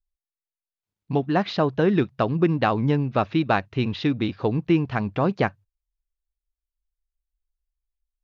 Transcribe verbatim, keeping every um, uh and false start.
Một lát sau tới lượt tổng binh đạo nhân và phi bạc thiền sư bị Khổng Tiên Thần trói chặt.